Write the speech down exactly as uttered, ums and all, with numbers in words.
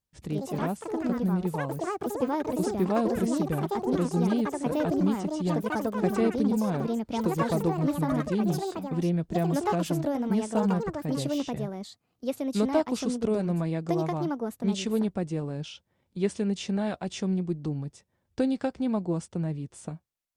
В третий раз, как намеревалась. Успеваю про себя. Разумеется, отметить я, хотя и понимаю, что для подобных наблюдений время, прямо скажем, не самое подходящее. Но так уж устроена моя голова, ничего не поделаешь. Если начинаю о чем-нибудь думать, то никак не могу остановиться.